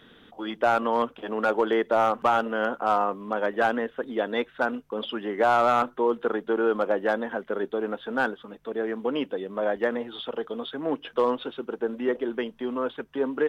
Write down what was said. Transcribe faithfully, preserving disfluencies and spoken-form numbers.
puritanos que en una goleta van a Magallanes y anexan con su llegada todo el territorio de Magallanes al territorio nacional. Es una historia bien bonita y en Magallanes eso se reconoce mucho. Entonces se pretendía que el veintiuno de septiembre